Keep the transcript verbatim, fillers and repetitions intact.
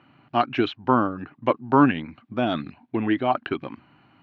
Not just burned, but burning then, when we got to them.